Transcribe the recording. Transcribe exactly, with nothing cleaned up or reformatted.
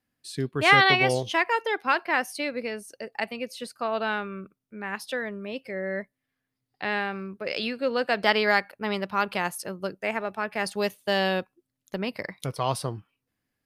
Super Yeah, and I guess sippable. check out their podcast too because I I think it's just called, um, Master and Maker. Um, but you could look up Daddy Rac I mean, the podcast, and look they have a podcast with the the maker. That's awesome.